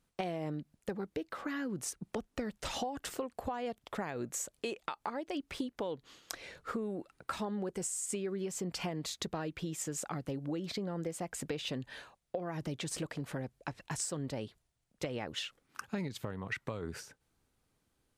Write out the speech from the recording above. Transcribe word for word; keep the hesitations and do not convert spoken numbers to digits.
Um, there were big crowds, but they're thoughtful, quiet crowds. Are they people who come with a serious intent to buy pieces? Are they waiting on this exhibition, or are they just looking for a, a, a Sunday day out? I think it's very much both.